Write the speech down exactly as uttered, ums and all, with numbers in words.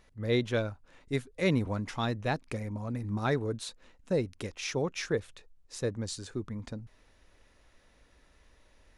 "Major, if anyone tried that game on in my woods, they'd get short shrift," said Missus Hoopington.